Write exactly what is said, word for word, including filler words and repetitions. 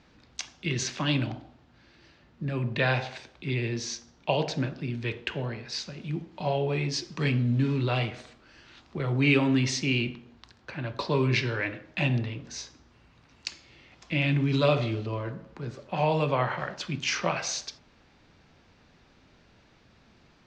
is final. No death is ultimately victorious. Like you always bring new life where we only see kind of closure and endings. And we love you, Lord, with all of our hearts. We trust